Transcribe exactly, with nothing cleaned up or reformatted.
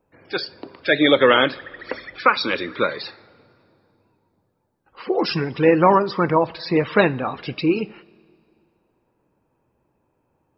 Just taking a look around. Fascinating place. Fortunately, Lawrence went off to see a friend after tea.